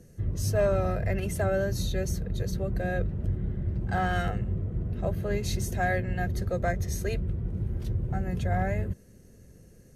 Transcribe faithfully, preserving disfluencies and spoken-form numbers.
So, and Isabella's just just woke up. Um, hopefully she's tired enough to go back to sleep on the drive.